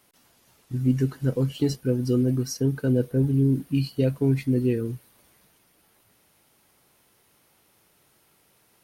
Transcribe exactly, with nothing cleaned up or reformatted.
"Widok naocznie sprawdzonego synka napełnił ich jakąś nadzieją."